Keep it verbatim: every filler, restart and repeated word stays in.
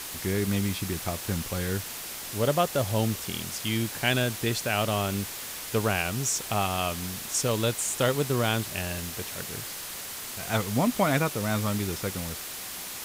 good. Maybe he should be a top ten player. What about the home teams? You kind of dished out on the Rams. Um, so let's start with the Rams and the Chargers. At one point, I thought the Rams might be the second worst.